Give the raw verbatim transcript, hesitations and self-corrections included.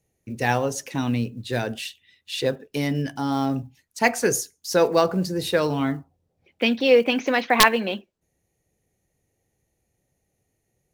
Dallas County judgeship in um, Texas. So welcome to the show, Lauren. Thank you. Thanks so much for having me.